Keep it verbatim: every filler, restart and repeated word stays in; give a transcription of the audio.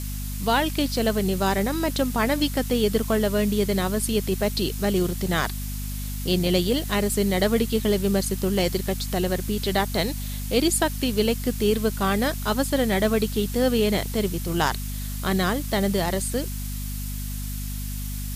வாழ்க்கை செலவு நிவாரணம் மற்றும் பணவீக்கத்தை எதிர்கொள்ள வேண்டியதன் அவசியத்தை பற்றி வலியுறுத்தினார். இந்நிலையில் அரசின் நடவடிக்கைகளை விமர்சித்துள்ள எதிர்க்கட்சித் தலைவர் பீட்டர் டட்டன் எரிசக்தி விலைக்கு தீர்வு காண அவசர நடவடிக்கை தேவை என தெரிவித்துள்ளார். ஆனால் தனது அரசு